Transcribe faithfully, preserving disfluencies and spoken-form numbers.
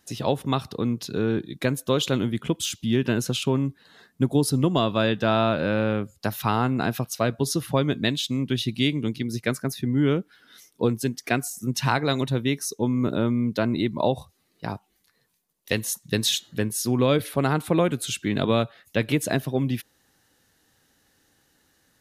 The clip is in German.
sich aufmacht und äh, ganz Deutschland irgendwie Clubs spielt, dann ist das schon eine große Nummer, weil da, äh, da fahren einfach zwei Busse voll mit Menschen durch die Gegend und geben sich ganz, ganz viel Mühe und sind ganz sind tagelang unterwegs, um ähm, dann eben auch, ja, wenn es wenn's, wenn's so läuft, von einer Handvoll Leute zu spielen. Aber da geht es einfach um die